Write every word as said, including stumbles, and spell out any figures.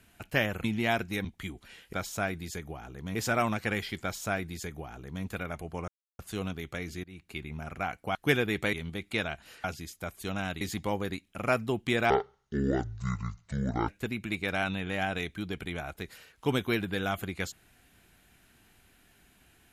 a terra miliardi in più, assai diseguale, e sarà una crescita assai diseguale, mentre la popolazione dei paesi ricchi rimarrà qua, quella dei paesi invecchierà, quasi stazionari, i paesi poveri raddoppierà o addirittura triplicherà nelle aree più deprivate, come quelle dell'Africa